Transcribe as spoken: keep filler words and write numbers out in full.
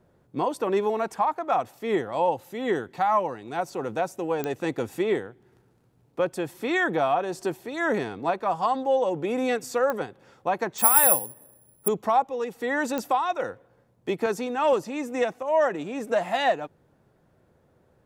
Most don't even want to talk about fear. Oh, fear, cowering, that sort of, that's the way they think of fear. But to fear God is to fear Him like a humble, obedient servant, like a child who properly fears his father because he knows He's the authority, He's the head.